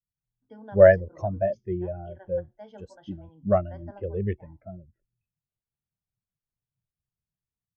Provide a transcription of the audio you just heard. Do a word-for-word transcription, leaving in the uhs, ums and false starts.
were able to combat the uh, the just you know run in and kill everything kind of.